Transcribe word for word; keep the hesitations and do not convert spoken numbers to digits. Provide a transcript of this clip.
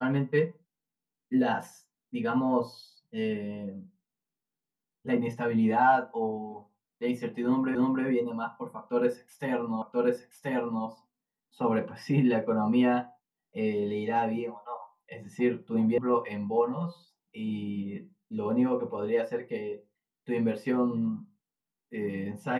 realmente las, digamos, eh, la inestabilidad o la incertidumbre viene más por factores externos, factores externos sobre, pues sí, la economía eh, le irá bien o no. Es decir, tú inviertes en bonos y lo único que podría hacer que tu inversión eh,